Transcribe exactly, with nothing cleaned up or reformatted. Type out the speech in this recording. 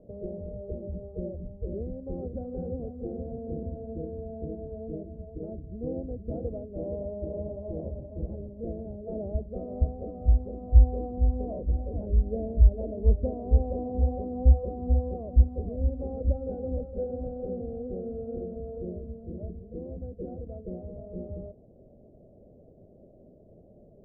مظلوم کربلا حي على العذاب حي على البكاء بما دم الحسين مظلوم کربلا.